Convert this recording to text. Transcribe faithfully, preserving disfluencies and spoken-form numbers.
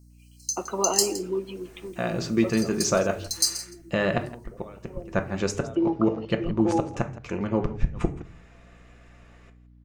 akaba ari umujyi utuje så byter inte till sig där eh, på att det kanske stämmer och åker i bostadstätt med ihop